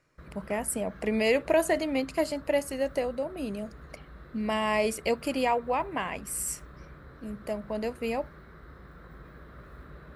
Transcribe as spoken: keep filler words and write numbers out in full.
Porque assim, é o primeiro procedimento que a gente precisa ter o domínio. Mas eu queria algo a mais. Então, quando eu vi, eu